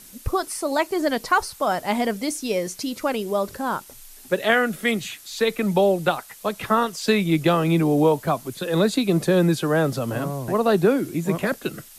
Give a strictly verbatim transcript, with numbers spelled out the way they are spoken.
puts selectors in a tough spot ahead of this year's T twenty World Cup. But Aaron Finch, second ball duck. I can't see you going into a World Cup with, unless you can turn this around somehow. Oh. What do they do? He's the well, captain.